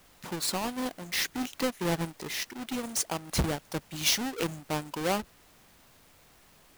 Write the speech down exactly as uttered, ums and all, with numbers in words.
Posaune und spielte während des Studiums am Theater Bijou in Bangor.